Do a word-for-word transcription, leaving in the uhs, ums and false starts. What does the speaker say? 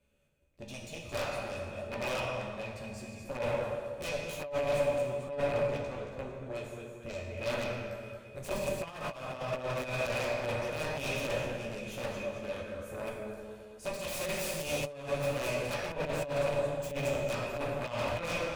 The G T class was modeled in nineteen sixty-four, and so I was into a program with Dan Barry. In sixty-five, I was at the Show of America forever. sixty-six, he was a technical result of change of